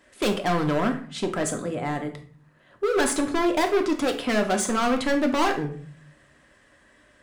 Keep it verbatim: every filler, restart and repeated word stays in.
Think, Eleanor, she presently added. We must employ Edward to take care of us in our return to Barton.